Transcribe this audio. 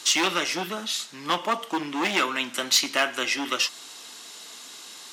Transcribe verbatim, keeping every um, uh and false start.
L'acció de Judes no pot conduir a una intensitat de Judes.